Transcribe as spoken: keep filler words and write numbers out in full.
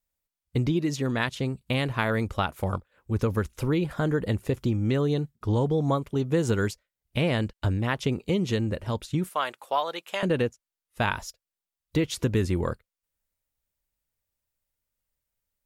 Indeed is your matching and hiring platform with over three hundred fifty million global monthly visitors and a matching engine that helps you find quality candidates fast. Ditch the busy work.